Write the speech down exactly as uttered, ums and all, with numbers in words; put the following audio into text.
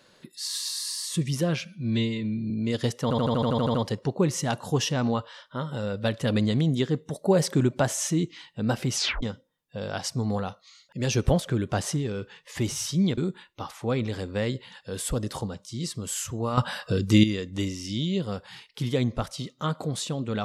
Ce visage m'est, m'est resté en, en, en, en tête. Pourquoi il s'est accroché à moi, hein euh, Walter Benjamin dirait, pourquoi est-ce que le passé m'a fait signe euh, à ce moment-là? Eh bien, je pense que le passé euh, fait signe. Euh, parfois, il réveille euh, soit des traumatismes, soit euh, des désirs, qu'il y a une partie inconsciente de la